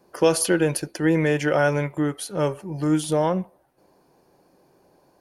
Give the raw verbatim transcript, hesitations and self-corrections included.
Clustered into three major island groups of Luzon.